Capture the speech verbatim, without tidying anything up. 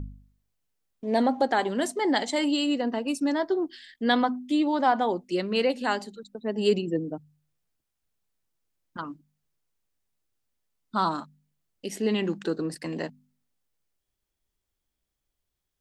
नमक बता रही हूँ ना, इसमें न, शायद ये रीजन था कि इसमें ना तुम नमक की वो ज्यादा होती है मेरे ख्याल से, तो उसका शायद ये रीजन था। हाँ। हाँ, इसलिए नहीं डूबते हो तुम इसके अंदर।